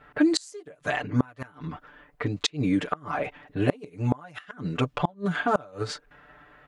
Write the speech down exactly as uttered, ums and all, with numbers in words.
Consider then, madame, continued I, laying my hand upon hers,